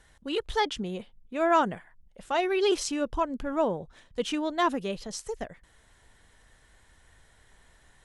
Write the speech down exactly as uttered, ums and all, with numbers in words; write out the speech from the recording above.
Will you pledge me, your honour, if I release you upon parole, that you will navigate us thither?"